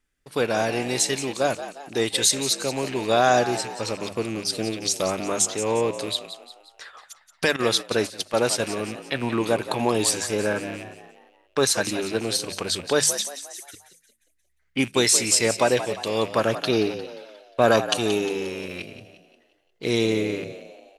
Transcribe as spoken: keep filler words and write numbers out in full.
fuera a dar en ese lugar. De hecho, si buscamos lugares y pasamos por unos que nos gustaban más que otros, pero los precios para hacerlo en en un lugar como ese eran pues salidos de nuestro presupuesto. Y pues sí se aparejó todo para que, para que eh,